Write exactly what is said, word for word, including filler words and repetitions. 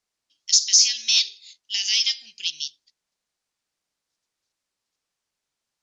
Especialment la d'aire comprimit.